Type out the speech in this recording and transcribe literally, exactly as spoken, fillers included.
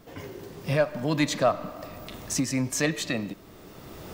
Herr Woditschka, Sie sind selbstständig.